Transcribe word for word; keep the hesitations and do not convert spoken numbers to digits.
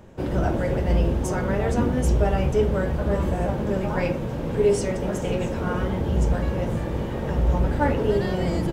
Collaborate with any songwriters on this, but I did work with a really great producer. His name's David Kahn, and he's worked with uh, Paul McCartney and